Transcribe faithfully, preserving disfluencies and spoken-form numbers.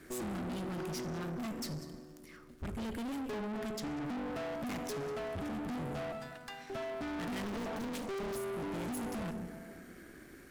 igual que se llamaban cachos, porque lo querían como un cachondo, cacho, a través de estos